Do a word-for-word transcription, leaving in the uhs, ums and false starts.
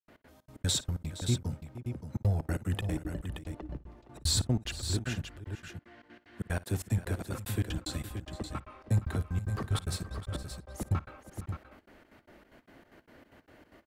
Yes, so many people, more every day, every day. There's so much pollution. We have to think of efficiency, think of new processes, think, think.